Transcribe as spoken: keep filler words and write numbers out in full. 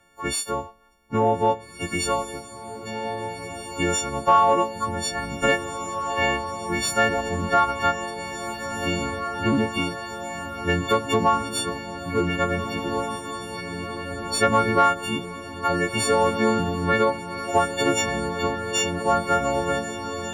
Questo nuovo episodio. Io sono Paolo, come sempre. Questa è la puntata di lunedì ventotto marzo duemilaventidue. Siamo arrivati all'episodio numero quattrocentocinquantanove.